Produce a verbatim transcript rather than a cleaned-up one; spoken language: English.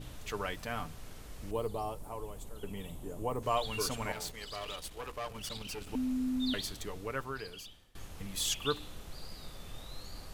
to write down. What about, how do I start a meeting? Yeah. What about when First someone call. asks me about us? What about when someone says, what prices do you have? Whatever it is, and you script